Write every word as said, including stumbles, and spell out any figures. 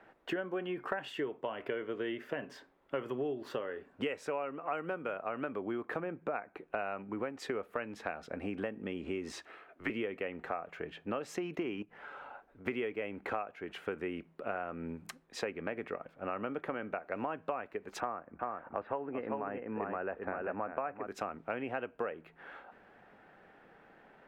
Do you remember when you crashed your bike over the fence? Over the wall, sorry. Yeah, so I, I remember. I remember we were coming back. Um, we went to a friend's house, and he lent me his video game cartridge, not a C D, video game cartridge for the um, Sega Mega Drive. And I remember coming back, and my bike at the time, I was holding it in my in my left hand. My bike at the time only had a brake.